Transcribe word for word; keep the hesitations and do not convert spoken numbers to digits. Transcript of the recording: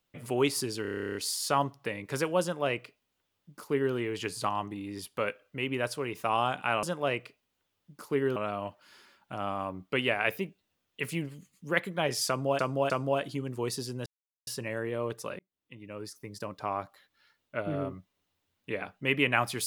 voices or something, because it wasn't like clearly it was just zombies, but maybe that's what he thought. I don't, it wasn't like clearly, I don't know. Um, but yeah, I think if you recognize somewhat, somewhat, somewhat human voices in this scenario, it's like, you know, these things don't talk. Um, mm-hmm. Yeah, maybe announce yourself